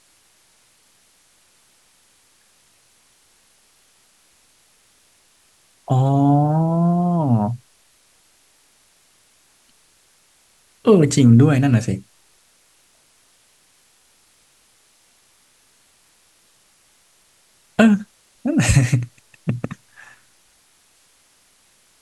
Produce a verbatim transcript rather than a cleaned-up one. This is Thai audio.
อ๋อเออจริงด้วยนั่นน่ะสิเออนั่นน่ะ